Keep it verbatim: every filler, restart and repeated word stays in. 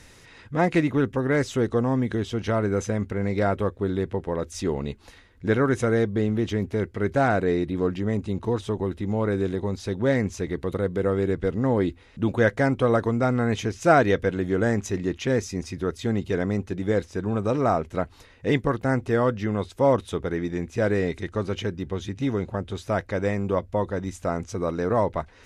ma anche di quel progresso economico e sociale da sempre negato a quelle popolazioni. L'errore sarebbe invece interpretare i rivolgimenti in corso col timore delle conseguenze che potrebbero avere per noi. Dunque, accanto alla condanna necessaria per le violenze e gli eccessi in situazioni chiaramente diverse l'una dall'altra, è importante oggi uno sforzo per evidenziare che cosa c'è di positivo in quanto sta accadendo a poca distanza dall'Europa.